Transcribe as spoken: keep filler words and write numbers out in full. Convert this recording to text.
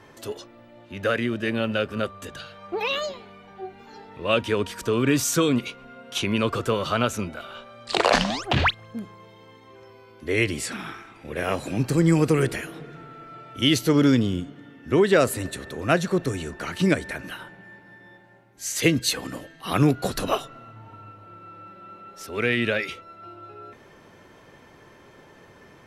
と左腕がなくなってた。訳を聞くと嬉しそうに君のことを話すんだ。レイリーさん、俺は本当に驚いたよ。イーストブルーにロジャー船長と同じことを言うガキがいたんだ。船長のあの言葉を。それ以来